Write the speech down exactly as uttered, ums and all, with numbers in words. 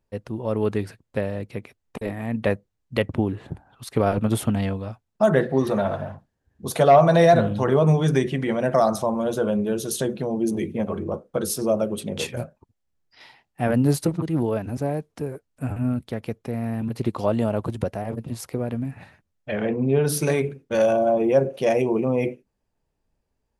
है तू, और वो देख सकता है, क्या कहते हैं, डेड डेडपूल। उसके बारे में तो सुना ही होगा। हाँ, डेडपूल सुना है मैंने। उसके अलावा मैंने यार हम्म। थोड़ी बहुत मूवीज देखी भी है। मैंने ट्रांसफॉर्मर्स, एवेंजर्स, इस टाइप की मूवीज देखी हैं थोड़ी बहुत, पर इससे ज्यादा कुछ नहीं अच्छा। देखा। एवेंजर्स तो पूरी वो है ना शायद, अ, क्या कहते हैं, मुझे रिकॉल नहीं हो रहा, कुछ बताया एवेंजर्स के बारे में। एवेंजर्स लाइक यार क्या ही बोलूं, एक